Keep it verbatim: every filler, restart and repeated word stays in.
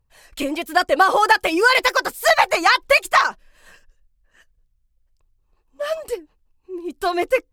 現実だって魔法だって言われたことすべてやってきた。なんで認めて